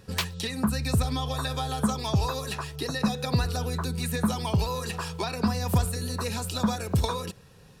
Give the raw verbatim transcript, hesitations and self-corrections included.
Ke ntse ke sama go lebalatsa ngwagola ke leka ka matla go itukisetsa ngwagola ba re moya fasele di hustler ba re phola